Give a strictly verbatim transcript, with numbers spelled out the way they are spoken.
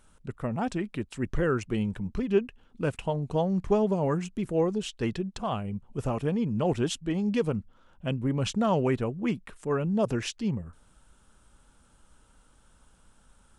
The Carnatic, its repairs being completed, left Hong Kong twelve hours before the stated time, without any notice being given, and we must now wait a week for another steamer.